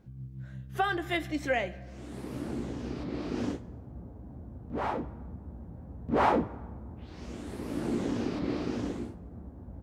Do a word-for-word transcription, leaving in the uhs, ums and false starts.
Found a fifty-three.